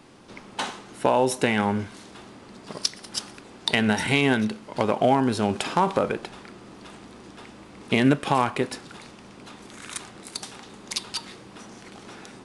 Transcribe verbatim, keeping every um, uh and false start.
falls down and the hand or the arm is on top of it in the pocket,